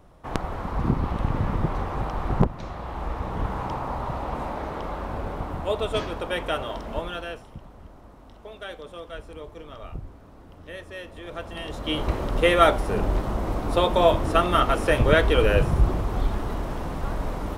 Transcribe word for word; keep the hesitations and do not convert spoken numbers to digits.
オートショップトペッカーの大村です。今回ご紹介するお車はへいせいじゅうはちねん式 K ワークス走行さんまんはっせんごひゃくキロです。